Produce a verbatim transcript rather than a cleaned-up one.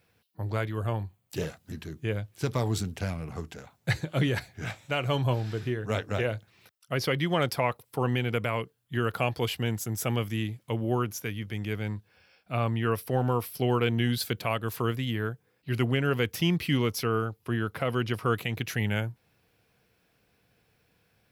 I'm glad you were home. Yeah, me too. Yeah. Except I was in town at a hotel. oh, yeah. yeah. Not home, home, but here. Right, right. Yeah. All right, so I do want to talk for a minute about your accomplishments and some of the awards that you've been given. Um, you're a former Florida News Photographer of the Year. You're the winner of a Team Pulitzer for your coverage of Hurricane Katrina.